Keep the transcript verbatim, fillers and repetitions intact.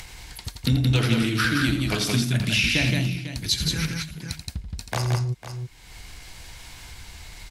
Ну, даже не решение, простым обещанием.